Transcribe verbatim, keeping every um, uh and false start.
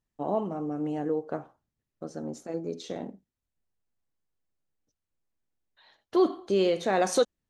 Oh, mamma mia, Luca, cosa mi stai dicendo? Tutti, cioè la società.